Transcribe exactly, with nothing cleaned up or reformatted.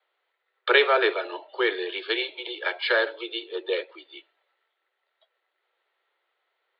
Prevalevano quelle riferibili a cervidi ed equidi.